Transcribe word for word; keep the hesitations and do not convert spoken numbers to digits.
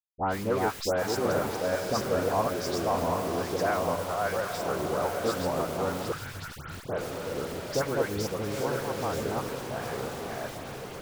I noticed that something obviously wrong with the down on Irish very well. This one was discovered that we have a short amount of